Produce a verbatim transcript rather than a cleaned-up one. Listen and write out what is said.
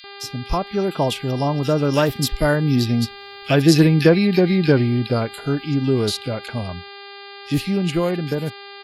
and popular culture along with other life-inspiring musings by visiting w w w dot kurt e lewis dot com. If you enjoyed and benefited